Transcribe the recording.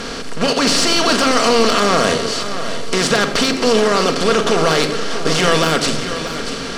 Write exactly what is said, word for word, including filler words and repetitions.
What we see with our own eyes is that people who are on the political right, that you're allowed to